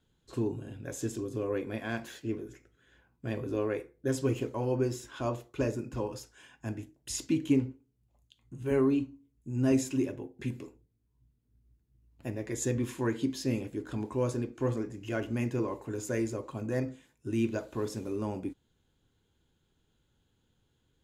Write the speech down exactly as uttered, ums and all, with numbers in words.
Cool, man. That sister was all right. My aunt, she was, man, it was all right. That's why you can always have pleasant thoughts and be speaking very nicely about people. And like I said before, I keep saying, if you come across any person that's judgmental or criticize or condemn, leave that person alone.